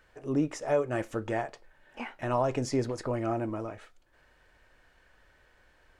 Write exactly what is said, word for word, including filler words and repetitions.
It leaks out and I forget. Yeah. And all I can see is what's going on in my life.